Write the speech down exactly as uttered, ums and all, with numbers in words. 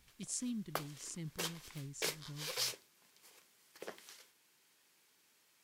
It seemed to be simply a case of both.